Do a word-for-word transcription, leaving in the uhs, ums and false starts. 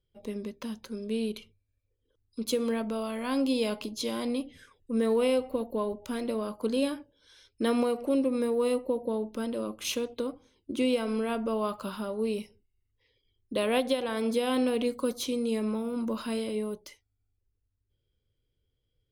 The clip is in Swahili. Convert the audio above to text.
pembe tatu mbili. Mche mraba wa rangi ya kijani umewekwa kwa upande wa kulia na mwekundu umewekwa kwa upande wa kushoto juu ya mraba wa kahawia. Daraja la njano liko chini ya maumbo haya yote.